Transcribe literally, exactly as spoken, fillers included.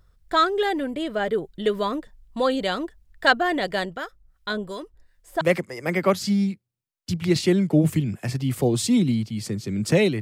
కాంగ్లా నుండి వారు Luang, Moirang, కబా Nganba, Angom, Hvad kan, man kan godt sige, de bliver sjældent gode film. Altså, de er forudsigelige, de er sentimentale.